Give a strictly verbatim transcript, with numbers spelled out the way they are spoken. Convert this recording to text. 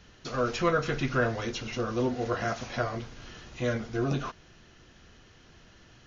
are two hundred fifty gram weights, which are a little over half a pound, and they're really cool.